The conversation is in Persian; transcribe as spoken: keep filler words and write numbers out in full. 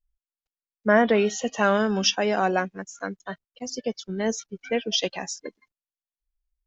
من رئیس تمام موشهای عالم هستم، تنها کسی که تونست هیتلر رو شکست بده.